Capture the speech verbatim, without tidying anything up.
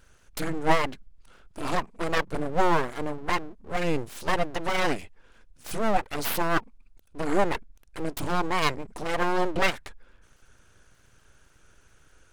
turned red. The hut went up in a roar, and a red rain flooded the valley. Through it I saw the hermit and a tall man clad all in black.